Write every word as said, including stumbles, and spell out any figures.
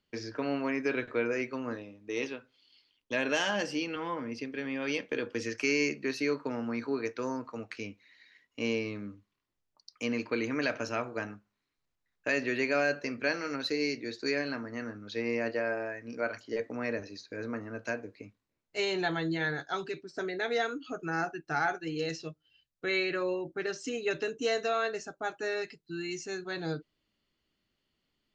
pues es como un bonito recuerdo ahí como de, de eso. La verdad, sí, no, a mí siempre me iba bien, pero pues es que yo sigo como muy juguetón, como que eh, en el colegio me la pasaba jugando. ¿Sabes? Yo llegaba temprano, no sé, yo estudiaba en la mañana, no sé allá en Barranquilla cómo era, si estudias mañana tarde o qué. En la mañana, aunque pues también habían jornadas de tarde y eso, pero, pero sí, yo te entiendo en esa parte de que tú dices, bueno,